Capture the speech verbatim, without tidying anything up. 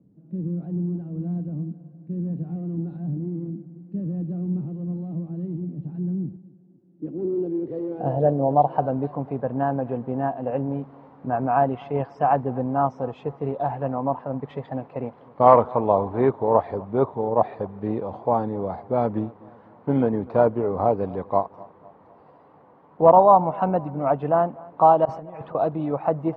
كيف يعلمون أولادهم، كيف يتعاونون مع أهليهم، كيف يدعون ما حرم الله عليهم، يتعلمون. يقول النبي الكريم أهلا ومرحبا بكم في برنامج البناء العلمي مع معالي الشيخ سعد بن ناصر الشتري. أهلا ومرحبا بك شيخنا الكريم. بارك الله فيك وأرحب بك وأرحب بأخواني وأحبابي ممن يتابع هذا اللقاء. وروى محمد بن عجلان قال: سمعت أبي يحدث